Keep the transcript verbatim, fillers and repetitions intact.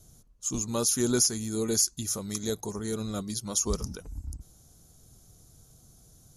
Sus más fieles seguidores y familia corrieron la misma suerte.